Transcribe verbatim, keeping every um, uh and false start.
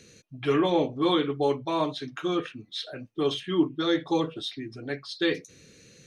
Delors worried about Barnes' incursions and pursued very cautiously the next day.